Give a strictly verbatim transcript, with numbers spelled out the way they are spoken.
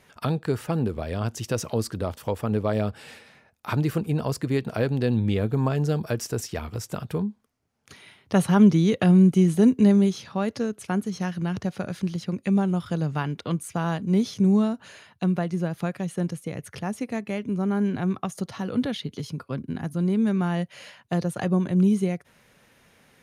Anke van de Weyer hat sich das ausgedacht. Frau van de Weyer, haben die von Ihnen ausgewählten Alben denn mehr gemeinsam als das Jahresdatum? Das haben die. Ähm, die sind nämlich heute, zwanzig Jahre nach der Veröffentlichung, immer noch relevant. Und zwar nicht nur, ähm, weil die so erfolgreich sind, dass die als Klassiker gelten, sondern ähm, aus total unterschiedlichen Gründen. Also nehmen wir mal äh, das Album Amnesiac